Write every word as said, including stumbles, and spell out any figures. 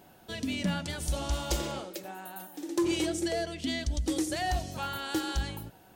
Vai virar minha sogra e eu ser o genro do seu pai.